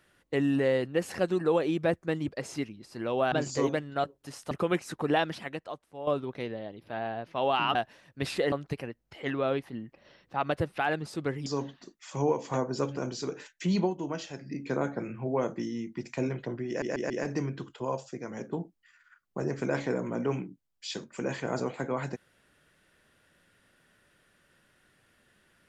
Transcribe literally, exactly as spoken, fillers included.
ال- الناس خدوا اللي هو ايه باتمان يبقى سيريس، اللي هو عمل تقريبا بالظبط. نوت الكوميكس كلها مش حاجات اطفال وكده يعني. ف... فهو عمل مش الانت كانت حلوه قوي في ال... في عامه في عالم السوبر هيرو. بالظبط فهو فبالظبط أنا بس- في برضه مشهد ليه كده، كان هو بي بيتكلم، كان بي بيقدم الدكتوراه في جامعته، وبعدين في الاخر لما قال لهم ش- في الاخر عايز اقول حاجه واحده